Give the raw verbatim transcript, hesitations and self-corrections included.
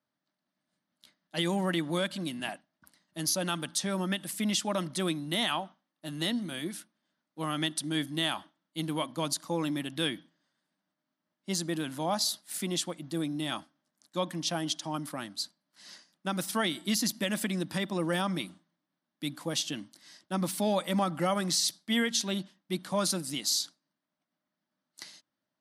Are you already working in that? And so number two, am I meant to finish what I'm doing now and then move, or am I meant to move now into what God's calling me to do? Here's a bit of advice. Finish what you're doing now. God can change time frames. Number three, is this benefiting the people around me? Big question. Number four, am I growing spiritually because of this?